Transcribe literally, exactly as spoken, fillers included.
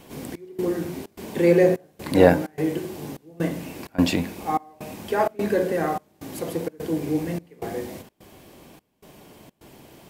Beautiful trailer या women, हाँ जी, क्या फील करते हैं आप सबसे पहले तो वुमेन के बारे में?